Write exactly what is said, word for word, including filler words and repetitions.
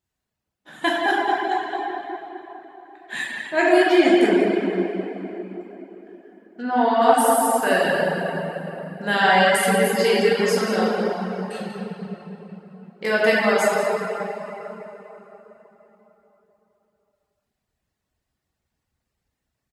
Não acredito. Nossa! Não, é assim desse jeito eu não sou não. Eu até gosto.